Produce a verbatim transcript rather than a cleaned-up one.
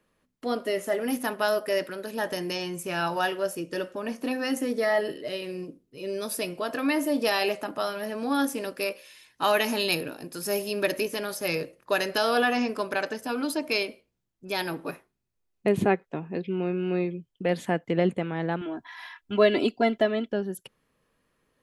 Ponte, sale un estampado que de pronto es la tendencia o algo así, te lo pones tres veces ya en, en, no sé, en cuatro meses ya el estampado no es de moda, sino que ahora es el negro. Entonces invertiste, no sé, cuarenta dólares en comprarte esta blusa que ya no, pues. Exacto, es muy, muy versátil el tema de la moda. Bueno, y cuéntame entonces,